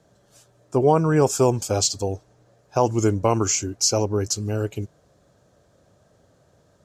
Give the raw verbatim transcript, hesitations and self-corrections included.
The One Reel Film Festival, held within Bumbershoot, celebrates American